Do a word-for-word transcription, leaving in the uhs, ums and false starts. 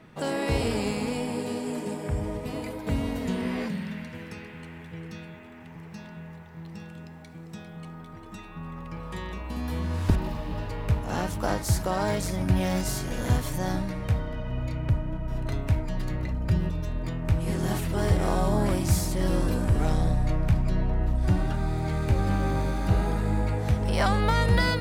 I've got scars and yes, you left them. You left but always still wrong. You're my